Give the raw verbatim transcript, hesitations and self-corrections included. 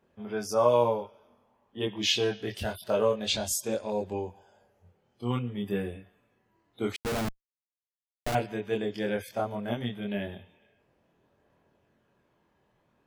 رضا یه گوشه به کفترا نشسته آب و دون میده. دکترم درد دل گرفتم و نمیدونه.